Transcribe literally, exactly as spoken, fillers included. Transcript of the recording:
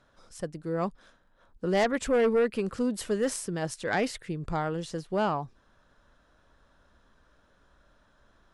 said the girl. "The laboratory work includes for this semester ice cream parlors as well."